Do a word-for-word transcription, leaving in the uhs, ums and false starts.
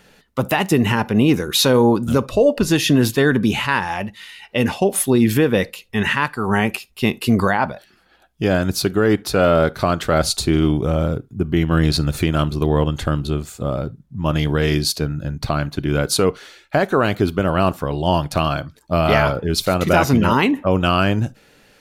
But that didn't happen either. So no. the pole position is there to be had, and hopefully Vivek and HackerRank can, can grab it. Yeah, and it's a great uh, contrast to uh, the Beameries and the Phenoms of the world in terms of uh, money raised and, and time to do that. So HackerRank has been around for a long time. Uh, yeah. It was founded back in oh nine.